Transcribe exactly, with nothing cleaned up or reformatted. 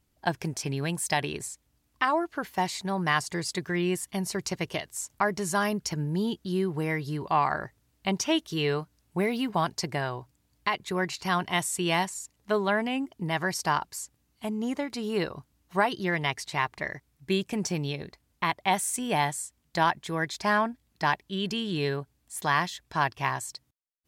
of continuing studies. Our professional master's degrees and certificates are designed to meet you where you are and take you where you want to go. At Georgetown S C S, the learning never stops, and neither do you. Write your next chapter. Be continued at scs.georgetown.edu slash podcast.